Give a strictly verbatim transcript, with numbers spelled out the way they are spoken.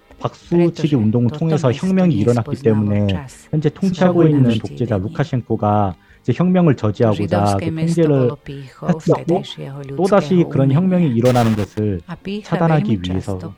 박수치기 운동을 통해서 혁명이 일어났기 때문에 현재 통치하고 있는 독재자 루카셴코가 이제 혁명을 저지하고자 통제를 했었고 또다시 그런 혁명이 일어나는 것을 차단하기 위해서